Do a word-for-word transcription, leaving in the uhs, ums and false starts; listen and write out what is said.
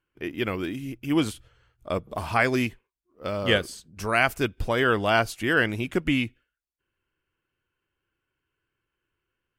You know, he, he was a, a highly uh, yes. drafted player last year, and he could be